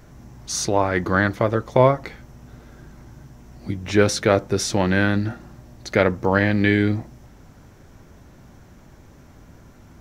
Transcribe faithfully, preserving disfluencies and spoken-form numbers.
Sly grandfather clock. We just got this one in. It's got a brand new